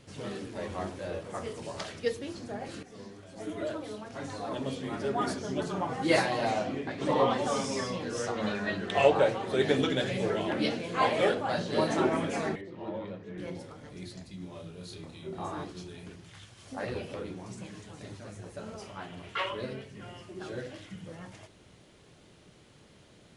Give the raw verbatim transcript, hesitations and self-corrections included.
Your speech is alright. Yeah, yeah. I call my Oh, okay. So they've been looking at you for a while. Yeah. Okay. One time. A C T one or S A T. I did a thirty-one. That's fine. Really? Sure?